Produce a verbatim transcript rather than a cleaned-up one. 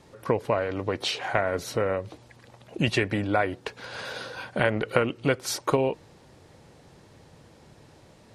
profile which has uh, E J B light. And uh, let's go